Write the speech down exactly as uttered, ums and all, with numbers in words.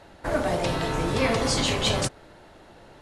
By the end of the year, this is your chance.